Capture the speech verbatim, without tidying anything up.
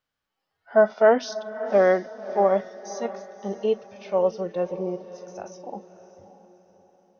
Her first, third, fourth, sixth, and eighth patrols were designated successful.